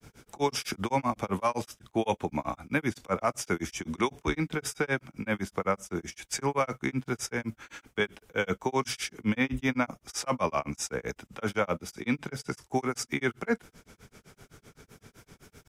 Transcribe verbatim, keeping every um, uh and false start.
kurš domā par valsti kopumā, nevis par atsevišķu grupu interesēm, nevis par atsevišķu cilvēku interesēm, bet uh, kurš mēģina sabalansēt dažādas intereses, kuras ir pret